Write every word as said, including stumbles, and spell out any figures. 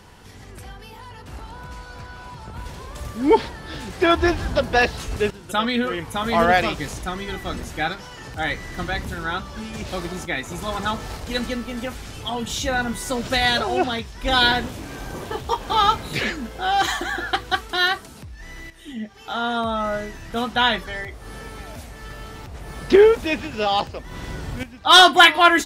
Dude, this is the best. This is the tell best me who. Tell me already. who to focus. Tell me who to focus. Got it. All right, come back, turn around. Look at these guys. He's low on health. Get him, get him, get him, get him. Oh shit on him so bad. Oh my god. uh, don't die, Fairy. Dude, this is awesome. This is oh, Blackwater's